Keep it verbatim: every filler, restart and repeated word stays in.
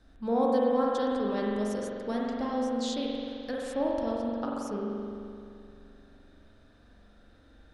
More than one gentleman possessed twenty thousand sheep and four thousand oxen.